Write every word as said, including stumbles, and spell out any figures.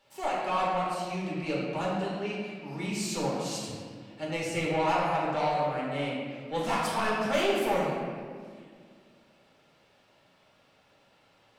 I feel like God wants you to be abundantly resourced. And they say, well, I don't have a dollar in my name. Well, that's why I'm praying for you.